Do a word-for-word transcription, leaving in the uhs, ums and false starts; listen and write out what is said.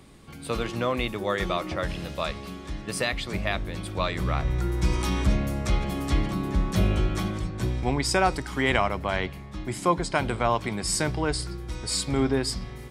So there's no need to worry about charging the bike. This actually happens while you ride. When we set out to create Autobike, we focused on developing the simplest, the smoothest,